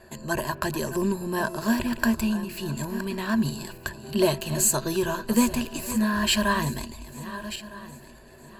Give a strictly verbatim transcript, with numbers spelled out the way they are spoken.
المرأة قد يظنهما غارقتين في نوم عميق، لكن الصغيرة ذات الاثنى عشر عاما